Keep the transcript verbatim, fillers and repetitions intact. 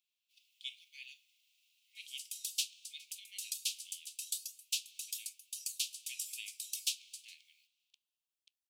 กินเข้าไปแล้วไม่กินมันก็ไม่หลับดีมันก็จะเป็นมะเร็งของหัวใจมัน